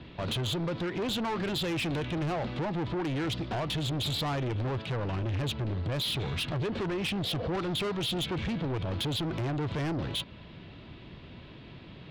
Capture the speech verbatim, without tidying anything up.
autism, but there is an organization that can help. For over forty years, the Autism Society of North Carolina has been the best source of information, support, and services for people with autism and their families.